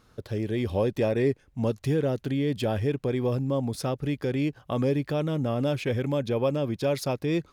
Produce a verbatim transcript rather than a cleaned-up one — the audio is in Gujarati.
થઈ રહી હોય ત્યારે મધ્યરાત્રિએ જાહેર પરિવહનમાં મુસાફરી કરી અમેરિકાના નાના શહેરમાં જવાના વિચાર સાથે